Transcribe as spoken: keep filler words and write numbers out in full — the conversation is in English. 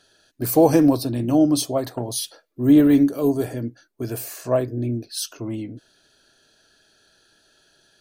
Before him was an enormous white horse, rearing over him with a frightening scream.